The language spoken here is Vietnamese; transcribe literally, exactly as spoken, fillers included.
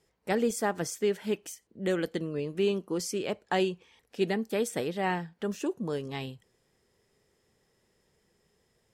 Cả Lisa và Steve Hicks đều là tình nguyện viên của xê ép a khi đám cháy xảy ra trong suốt mười ngày.